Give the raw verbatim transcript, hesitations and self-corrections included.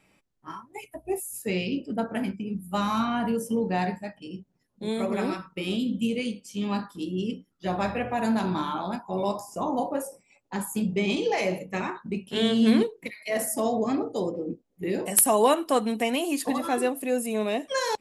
Ai, tá perfeito. Dá pra gente ir em vários lugares aqui. Vou Uhum. programar bem direitinho aqui. Já vai preparando a mala. Coloque só roupas assim, bem leve, tá? Uhum. Biquíni, porque é só o ano todo, viu? É só o ano todo, não tem nem risco de fazer um friozinho, né?